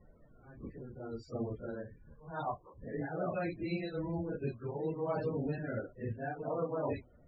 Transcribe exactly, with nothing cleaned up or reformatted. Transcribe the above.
I could have done so much better. Wow. It was like being in the room with the gold medal winner. Is that what it was?